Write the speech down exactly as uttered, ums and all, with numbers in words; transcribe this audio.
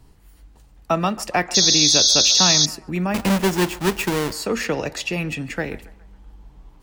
Amongst activities at such times, we might envisage ritual, social exchange and trade.